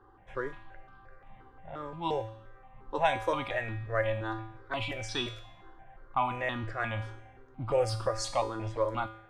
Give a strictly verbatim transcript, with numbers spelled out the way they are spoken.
Three. Uh, we'll, we'll hang plug in right in there. As you can see, how a name kind of goes across Scotland as well. Man.